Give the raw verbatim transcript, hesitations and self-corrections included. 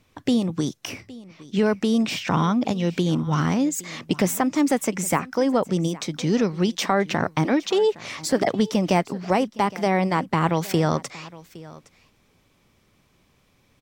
being weak. You're being strong and you're being wise, because sometimes that's exactly what we need to do to recharge our energy so that we can get right back there in that battlefield.